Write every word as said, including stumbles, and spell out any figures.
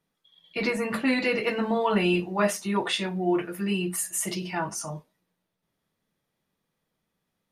It is included in the Morley, West Yorkshire ward of Leeds City Council.